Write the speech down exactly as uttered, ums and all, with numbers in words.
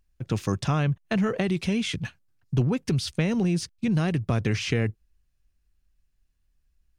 of her time and her education. The victims' families, united by their shared